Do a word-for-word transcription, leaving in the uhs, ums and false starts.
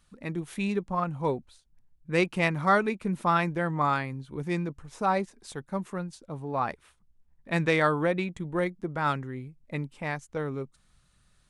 and to feed upon hopes. They can hardly confine their minds within the precise circumference of life, and they are ready to break the boundary and cast their looks